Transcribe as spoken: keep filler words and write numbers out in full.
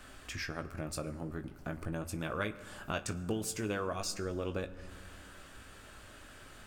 too sure how to pronounce that. I'm hoping I'm pronouncing that right. Uh, to bolster their roster a little bit.